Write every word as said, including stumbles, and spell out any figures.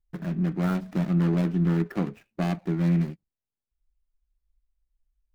at Nebraska under legendary coach Bob Devaney.